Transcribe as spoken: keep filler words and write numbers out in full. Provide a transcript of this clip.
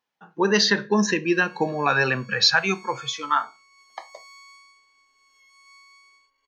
puede ser concebida como la del empresario profesional.